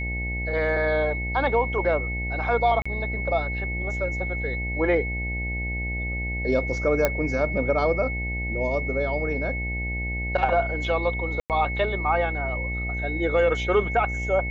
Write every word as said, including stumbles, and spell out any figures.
آه انا جاوبت اجابه. انا حابب اعرف منك انت بقى، تحب مثلا تسافر فين وليه؟ هي التذكره دي هتكون ذهاب من غير عوده، اللي هو اقضي باقي عمري هناك؟ لا لا ان شاء الله تكون زي ما هتكلم معاه يعني، اخليه يغير الشروط بتاعت السؤال.